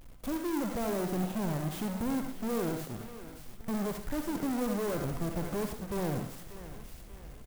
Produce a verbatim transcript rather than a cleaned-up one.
Taking the bellows in hand, she blew furiously, and was presently rewarded with a brisk blaze.